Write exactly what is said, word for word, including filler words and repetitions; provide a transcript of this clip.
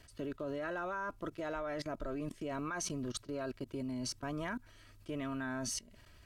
histórico de Álava, porque Álava es la provincia más industrial que tiene España. Tiene unas